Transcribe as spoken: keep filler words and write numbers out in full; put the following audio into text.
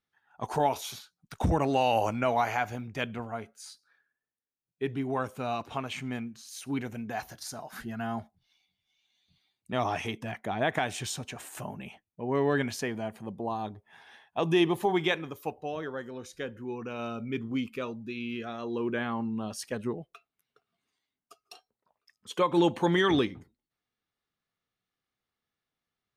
across the court of law and know I have him dead to rights. It'd be worth a punishment sweeter than death itself, you know? No, oh, I hate that guy. That guy's just such a phony. But we're, we're going to save that for the blog. L D, before we get into the football, your regular scheduled uh, midweek L D uh, lowdown uh, schedule. Let's talk a little Premier League.